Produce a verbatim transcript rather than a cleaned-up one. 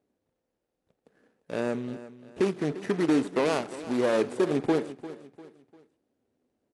Um, key contributors for us, we had seven points